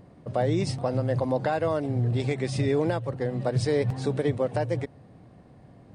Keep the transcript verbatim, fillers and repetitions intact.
País, cuando me convocaron dije que sí de una porque me parece súper importante que